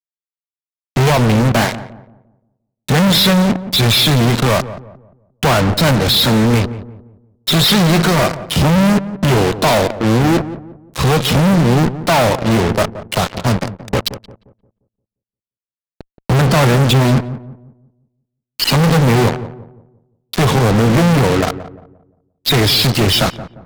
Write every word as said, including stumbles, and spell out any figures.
你要明白，人生只是一个短暂的生命，只是一个从有到无和从无到有的转换的过程。我们到人间什么都没有，最后我们拥有了这个世界上